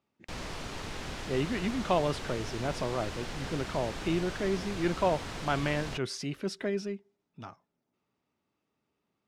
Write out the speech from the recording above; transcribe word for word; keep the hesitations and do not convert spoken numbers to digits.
Yeah, you can, you can call us crazy, and that's all right. But you're gonna call Peter crazy? You're gonna call my man Josephus crazy? No.